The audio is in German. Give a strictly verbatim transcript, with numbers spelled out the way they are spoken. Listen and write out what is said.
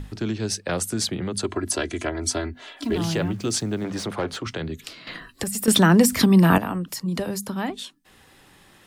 Natürlich als erstes wie immer zur Polizei gegangen sein. Genau, Welche ja. Ermittler sind denn in diesem Fall zuständig? Das ist das Landeskriminalamt Niederösterreich.